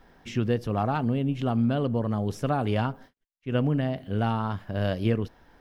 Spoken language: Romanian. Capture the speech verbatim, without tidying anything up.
județul Arad, nu e nici la Melbourne, Australia, ci rămâne la uh, Ierusalim.